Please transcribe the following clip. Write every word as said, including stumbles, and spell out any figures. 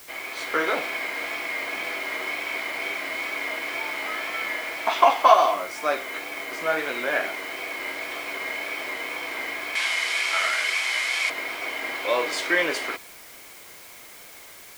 It's pretty good. Oh, it's like, it's not even there. Alright. Well, the screen is pretty